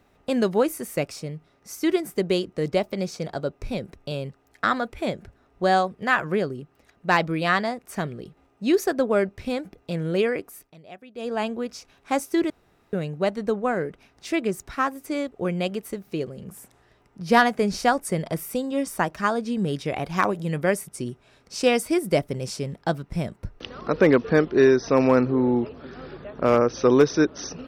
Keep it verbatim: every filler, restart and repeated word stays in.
In the Voices section, students debate the definition of a pimp in I'm a Pimp, Well, Not Really by Brianna Tumley. Use of the word pimp in lyrics and everyday language has students wondering whether the word triggers positive or negative feelings. Jonathan Shelton, a senior psychology major at Howard University, shares his definition of a pimp. I think a pimp is someone who uh, solicits